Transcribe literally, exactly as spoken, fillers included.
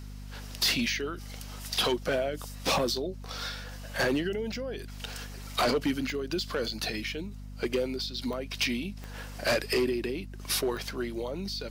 t-shirt, tote bag, puzzle, and you're going to enjoy it. I hope you've enjoyed this presentation. Again, this is Mike G at eight eight eight, four three one, seven